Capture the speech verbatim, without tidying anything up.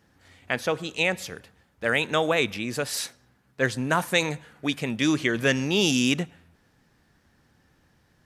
And so he answered, there ain't no way, Jesus. There's nothing we can do here. The need